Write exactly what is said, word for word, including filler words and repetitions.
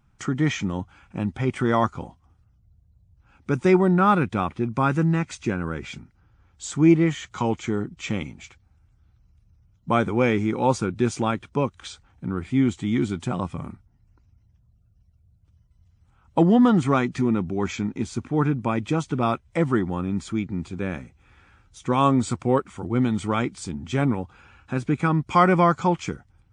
traditional, and patriarchal. But they were not adopted by the next generation. Swedish culture changed. By the way, he also disliked books and refused to use a telephone. A woman's right to an abortion is supported by just about everyone in Sweden today. Strong support for women's rights in general has become part of our culture.